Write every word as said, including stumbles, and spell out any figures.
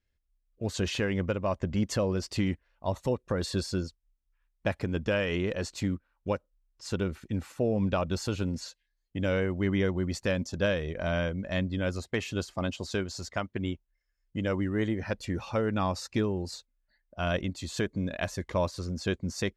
also sharing a bit about the detail as to our thought processes back in the day as to what sort of informed our decisions, you know, where we are, where we stand today. Um, and, you know, as a specialist financial services company, you know, we really had to hone our skills uh, into certain asset classes and certain sectors